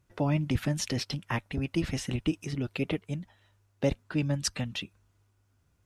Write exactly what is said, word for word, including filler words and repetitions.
Point Defense Testing Activity Facility is located in Perquimans County.